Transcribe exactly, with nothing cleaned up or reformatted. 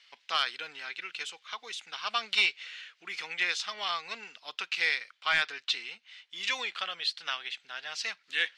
없다, 이런 이야기를 계속 하고 있습니다. 하반기 우리 경제 상황은 어떻게 봐야 될지 이종우 이코노미스트 나와 계십니다. 안녕하세요. 예,